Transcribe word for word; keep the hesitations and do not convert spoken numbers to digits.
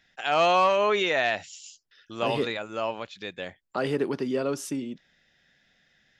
Oh, yes. Lovely. I, hit, I love what you did there. I hit it with a yellow seed.